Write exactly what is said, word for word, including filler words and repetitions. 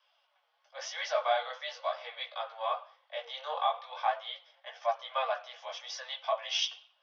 A series of biographies about Hedwig Anwar, Eddino Abdul Hadi, and Fatimah Lateef was recently published.